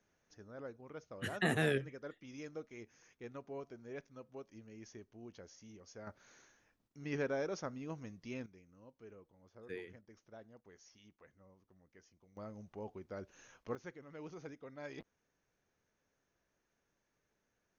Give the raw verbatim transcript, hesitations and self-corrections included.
si no era algún restaurante, tiene que estar pidiendo que, que no puedo tener esto, no puedo, y me dice, pucha, sí, o sea, mis verdaderos amigos me entienden, ¿no? Pero cuando salgo con Sí. gente extraña, pues sí, pues no, como que se incomodan un poco y tal. Por eso es que no me gusta salir con nadie.